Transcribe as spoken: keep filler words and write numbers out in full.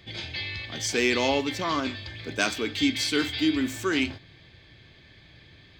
I say it all the time, but that's what keeps Surf Guru free.